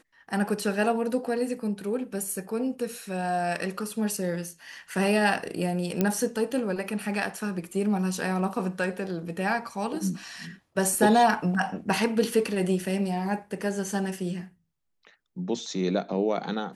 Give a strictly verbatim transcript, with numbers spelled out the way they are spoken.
انا كنت شغاله برضو كواليتي كنترول، بس كنت في الكاستمر سيرفيس. فهي يعني نفس التايتل، ولكن حاجه اتفه بكتير، ملهاش اي علاقه بالتايتل بتاعك خالص. بس بص انا ب- بحب الفكره دي، فاهم؟ يعني قعدت كذا سنه فيها. بصي لا، هو انا